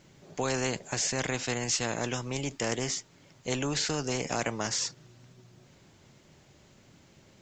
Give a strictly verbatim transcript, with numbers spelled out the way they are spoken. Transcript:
puede hacer referencia a los militares, el uso de armas.